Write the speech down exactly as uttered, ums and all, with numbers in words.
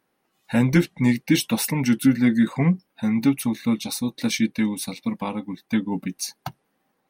Хандивт нэгдэж тусламж үзүүлээгүй хүн хандив цуглуулж асуудлаа шийдээгүй салбар бараг үлдээгүй биз.